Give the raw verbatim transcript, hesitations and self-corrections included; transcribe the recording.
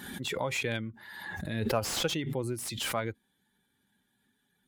pięć osiem, ta z trzeciej pozycji, czwarta